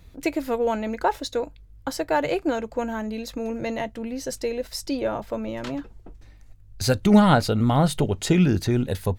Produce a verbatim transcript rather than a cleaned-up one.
Det kan forbrugeren nemlig godt forstå. Og så gør det ikke noget, at du kun har en lille smule, men at du lige så stille stiger og får mere og mere. Så du har altså en meget stor tillid til, at